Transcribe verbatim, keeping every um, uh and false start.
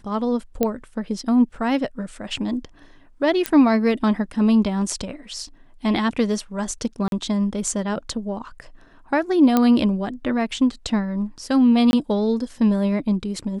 bottle of port for his own private refreshment, ready for Margaret on her coming downstairs, and after this rustic luncheon they set out to walk, hardly knowing in what direction to turn, so many old familiar inducements